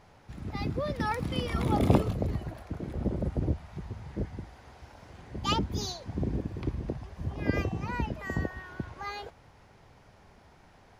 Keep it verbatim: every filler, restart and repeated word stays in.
Kijk hoe Noord video op YouTube. Daddy.